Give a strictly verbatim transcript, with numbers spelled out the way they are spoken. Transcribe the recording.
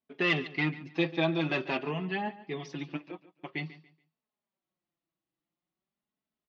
Hotel, que estoy esperando el Deltarune ya, que vamos a salir pronto, por fin.